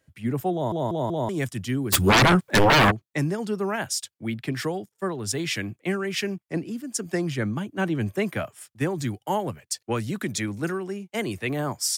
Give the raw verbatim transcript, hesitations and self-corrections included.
Beautiful lawn. All you have to do is water and grow, and they'll do the rest. Weed control, fertilization, aeration, and even some things you might not even think of. They'll do all of it, while you can do literally anything else.